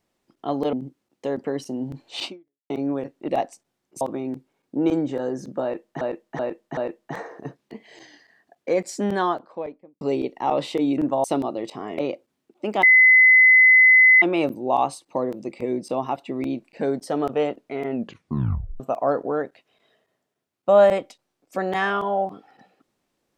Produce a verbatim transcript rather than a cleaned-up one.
a little third-person shooting with that's solving ninjas, but but but but it's not quite complete. I'll show you involved some other time. I think I I may have lost part of the code, so I'll have to recode some of it and the artwork. But for now,